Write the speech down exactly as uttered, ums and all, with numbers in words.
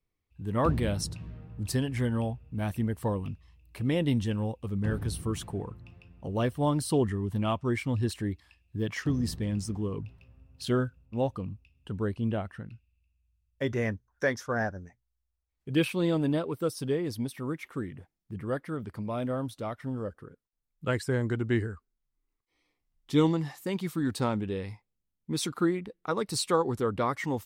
Then our guest, Lieutenant General Matthew McFarland, Commanding General of America's First Corps, a lifelong soldier with an operational history that truly spans the globe. Sir, welcome to Breaking Doctrine. Hey, Dan. Thanks for having me. Additionally, on the net with us today is Mister Rich Creed, the Director of the Combined Arms Doctrine Directorate. Thanks, Dan. Good to be here. Gentlemen, thank you for your time today. Mister Creed, I'd like to start with our doctrinal